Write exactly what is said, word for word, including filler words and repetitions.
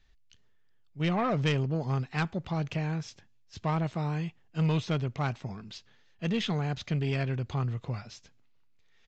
We are available on Apple Podcast, Spotify, and most other platforms. Additional apps can be added upon request.